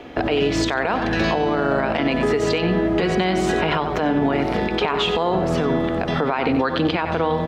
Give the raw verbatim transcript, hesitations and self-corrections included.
A startup or an existing business, I help them with cash flow, so providing working capital.